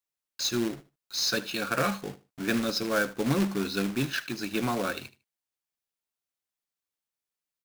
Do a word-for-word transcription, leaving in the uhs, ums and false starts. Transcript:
Цю сатьяграху він називає помилкою завбільшки з Гімалаї.